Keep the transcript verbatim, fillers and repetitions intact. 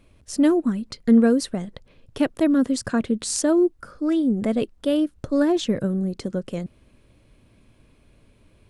Snow White and Rose Red kept their mother's cottage so clean that it gave pleasure only to look in.